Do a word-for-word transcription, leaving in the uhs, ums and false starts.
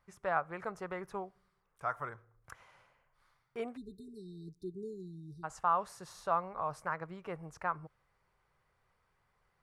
Isberg, velkommen til jer begge to. Tak for det. Inden vi begynder at dykke ned i Haras Farves sæson og snakker weekendens kamp